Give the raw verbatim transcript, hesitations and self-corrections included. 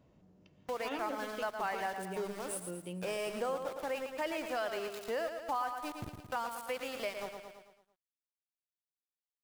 Spor ekranlarında paylaştığımız e, Galatasaray'ın kaleci arayışı Fatih transferiyle